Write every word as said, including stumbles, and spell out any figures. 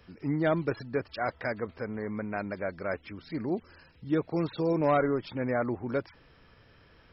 እኛም በስደት ጫካ ገብተን ነው የምናነጋግራችሁ ሲሉ የኮንሶ ነዋሪዎች ነን ያሉ ሁለት